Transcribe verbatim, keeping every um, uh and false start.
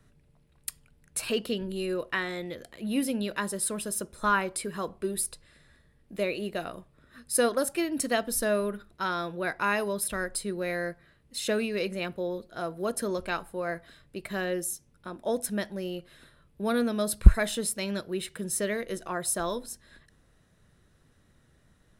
taking you and using you as a source of supply to help boost their ego. So let's get into the episode um, where I will start to where show you examples of what to look out for, because um, ultimately one of the most precious things that we should consider is ourselves.